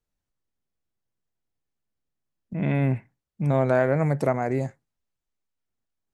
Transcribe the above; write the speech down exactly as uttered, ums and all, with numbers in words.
Mm, no, la verdad no me tramaría.